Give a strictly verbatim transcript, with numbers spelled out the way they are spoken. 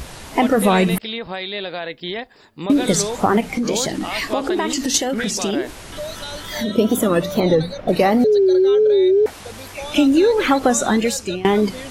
and provide this chronic condition. Welcome back to the show, Christine. Thank you so much, Candace. Again, can you help us understand